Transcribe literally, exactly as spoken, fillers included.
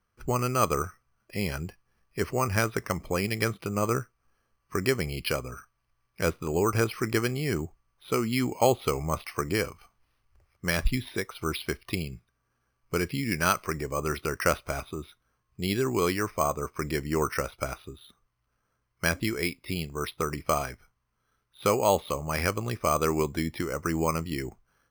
with one another, and, if one has a complaint against another, forgiving each other. As the Lord has forgiven you, so you also must forgive. Matthew six, verse fifteen. But if you do not forgive others their trespasses, neither will your Father forgive your trespasses. Matthew eighteen, verse thirty-five. So also my heavenly Father will do to every one of you,